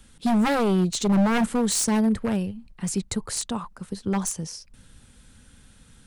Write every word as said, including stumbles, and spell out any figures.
He raged in a morose, silent way as he took stock of his losses.